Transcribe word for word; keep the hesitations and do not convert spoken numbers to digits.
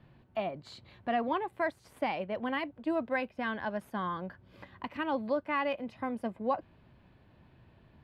edge. But I want to first say that when I do a breakdown of a song, I kind of look at it in terms of what